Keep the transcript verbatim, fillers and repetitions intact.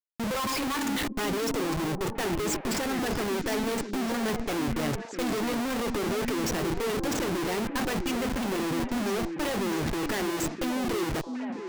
Próximas, varios de los manifestantes usaron pasamontañas y bombas cañeras. El gobierno recordó que los aeropuertos se abrirán a partir del primero de junio para vuelos locales en un treinta.